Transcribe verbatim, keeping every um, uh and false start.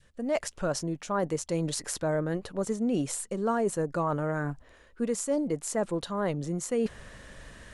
The next person who tried this dangerous experiment was his niece, Eliza Garner, who descended several times in safe